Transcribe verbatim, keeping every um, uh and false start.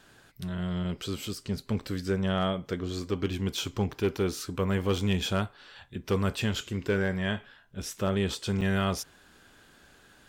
Przede wszystkim z punktu widzenia tego, że zdobyliśmy trzy punkty, to jest chyba najważniejsze i to na ciężkim terenie. Stal jeszcze nie raz